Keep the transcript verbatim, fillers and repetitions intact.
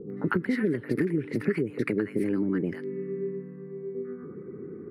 a pesar de las terribles tragedias que padece la humanidad.